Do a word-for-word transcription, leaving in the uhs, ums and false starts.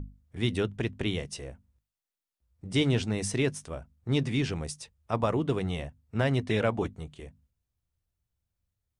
ведет предприятие. Денежные средства, недвижимость, оборудование, нанятые работники.